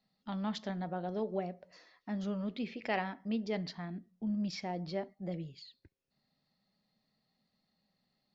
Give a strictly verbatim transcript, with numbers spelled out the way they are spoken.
El nostre navegador web ens ho notificarà mitjançant un missatge d'avís.